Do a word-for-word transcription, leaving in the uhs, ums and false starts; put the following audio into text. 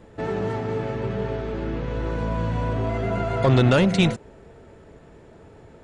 On the nineteenth